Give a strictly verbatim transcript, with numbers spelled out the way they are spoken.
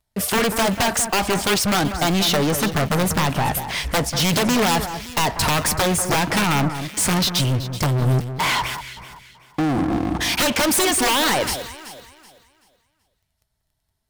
forty-five bucks off your first month, and you show you support for this podcast. That's G W F at Talkspace.com slash G W F. Ooh. Hey, come see us live.